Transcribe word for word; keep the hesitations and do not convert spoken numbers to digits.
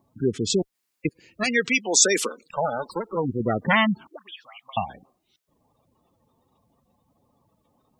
your facility and your people safer. Call click over dot com.